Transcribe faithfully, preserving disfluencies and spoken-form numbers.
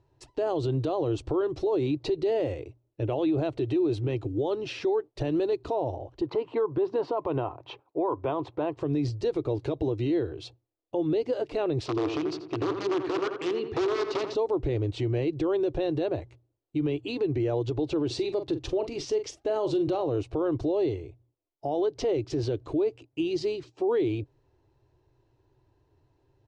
one thousand dollars per employee today. And all you have to do is make one short ten-minute call to take your business up a notch or bounce back from these difficult couple of years. Omega Accounting Solutions can help you recover any payroll tax overpayments you made during the pandemic. You may even be eligible to receive up to twenty-six thousand dollars per employee. All it takes is a quick, easy, free